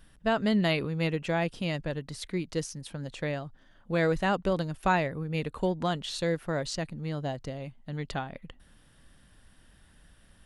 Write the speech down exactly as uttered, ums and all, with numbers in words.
About midnight, we made a dry camp at a discreet distance from the trail, where, without building a fire, we made a cold lunch served for our second meal that day, and retired.